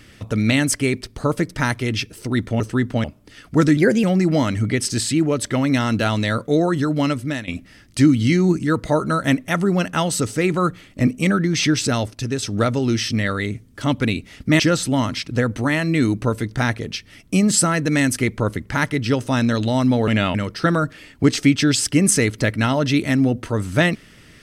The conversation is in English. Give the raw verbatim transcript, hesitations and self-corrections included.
The Manscaped Perfect Package three point oh. Whether you're the only one who gets to see what's going on down there or you're one of many, do you, your partner, and everyone else a favor and introduce yourself to this revolutionary company. Man just launched their brand new Perfect Package. Inside the Manscaped Perfect Package, you'll find their Lawnmower two point oh trimmer, which features skin-safe technology and will prevent